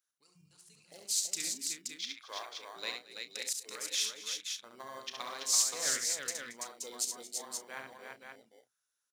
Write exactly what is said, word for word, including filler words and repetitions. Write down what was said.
Still, did she cry in late, late desperation, her large eyes staring at me like those of a wild animal.